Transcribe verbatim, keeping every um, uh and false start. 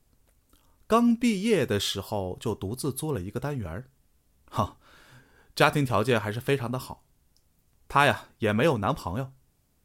刚毕业的时候就独自租了一个单元，哈，家庭条件还是非常的好。她呀也没有男朋友，